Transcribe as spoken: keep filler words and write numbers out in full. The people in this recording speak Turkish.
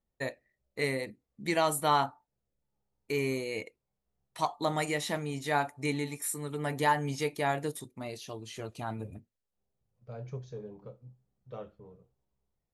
e, biraz daha e, patlama yaşamayacak, delilik sınırına gelmeyecek yerde tutmaya çalışıyor kendini. Ben çok severim Ka- Dark Humor'u.